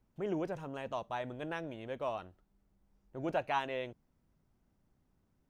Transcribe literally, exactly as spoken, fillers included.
ไม่รู้ว่าจะทำอะไรต่อไปมึงก็นั่งหนีไปก่อนเดี๋ยวกูจัดการเอง